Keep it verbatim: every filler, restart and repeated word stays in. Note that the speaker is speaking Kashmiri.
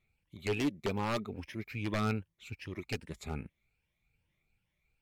ییٚلہِ دٮ۪ماغ وٕچھنہٕ چھُ یِوان سُہ چھُ رُکِتھ گژھان